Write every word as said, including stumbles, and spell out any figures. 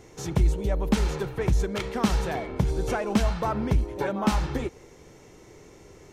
In case we ever face to face and make contact. The title held by me, M I B